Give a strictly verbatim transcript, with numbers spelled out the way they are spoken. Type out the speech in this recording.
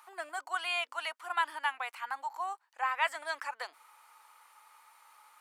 नोंनो गले गले फोरमान होनांबाय थानांगौखौ रागा जोंनो ओंखारदों।